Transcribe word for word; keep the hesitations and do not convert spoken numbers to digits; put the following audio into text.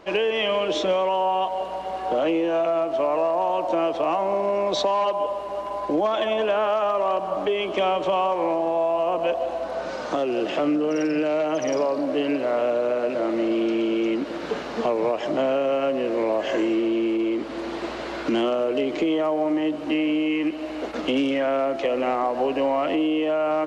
اليسرى فإذا فرغت فانصب وإلى ربك فارغب. الحمد لله رب العالمين الرحمن الرحيم مالك يوم الدين إياك نعبد وإياك